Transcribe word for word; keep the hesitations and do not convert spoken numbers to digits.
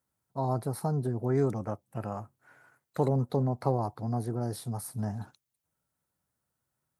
ああ、じゃあさんじゅうごユーロだったら、トロントのタワーと同じぐらいしますね。